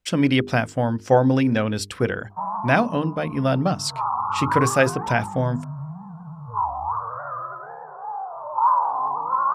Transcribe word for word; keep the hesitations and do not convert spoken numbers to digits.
social media platform formerly known as Twitter, now owned by Elon Musk. She criticized the platform